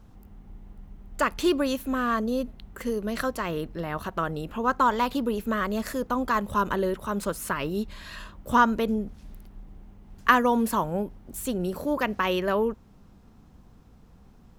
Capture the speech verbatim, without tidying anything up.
จากที่บรีฟมานี่คือไม่เข้าใจแล้วค่ะตอนนี้เพราะว่าตอนแรกที่บรีฟมาเนี่ยคือต้องการความ alert ความสดใสความเป็นอารมณ์สองสิ่งนี้คู่กันไปแล้ว